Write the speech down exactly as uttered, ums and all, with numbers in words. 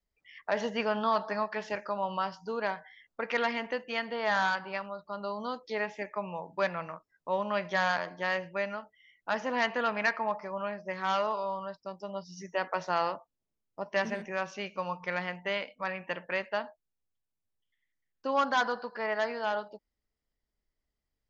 A veces digo, no, tengo que ser como más dura, porque la gente tiende a, digamos, cuando uno quiere ser como bueno, ¿no? O uno ya, ya es bueno, a veces la gente lo mira como que uno es dejado o uno es tonto, no sé si te ha pasado o te has Ujú. sentido así, como que la gente malinterpreta tu bondad o tu querer ayudar o tu